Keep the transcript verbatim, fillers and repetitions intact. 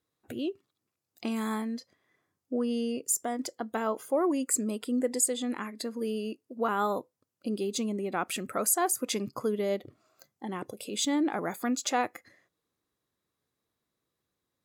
and we spent about four weeks making the decision actively while engaging in the adoption process, which included an application, a reference check,